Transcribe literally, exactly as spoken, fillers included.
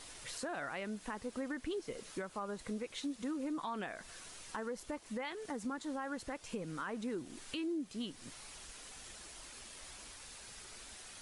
Sir, I emphatically repeat it. Your father's convictions do him honor. I respect them as much as I respect him. I do. Indeed.